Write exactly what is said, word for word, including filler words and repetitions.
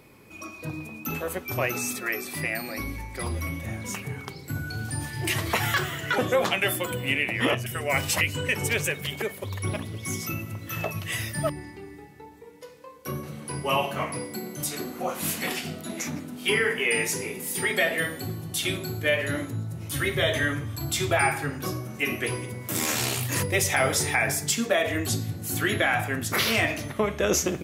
Perfect place to raise a family. Go live in Pass now. What a wonderful community you guys for watching. This was a beautiful house. Welcome to what? Here is a three bedroom, two bedroom, three bedroom, two bathrooms in Bacon. This house has two bedrooms, three bathrooms, and... No, it doesn't.